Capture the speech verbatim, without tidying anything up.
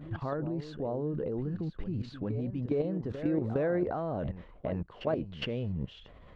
hardly swallowed a little piece when he began to feel very odd and quite changed.